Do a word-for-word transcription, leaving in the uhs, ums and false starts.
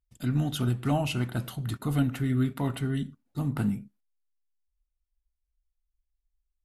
Elle monte sur les planches avec la troupe du Coventry Repertory Company.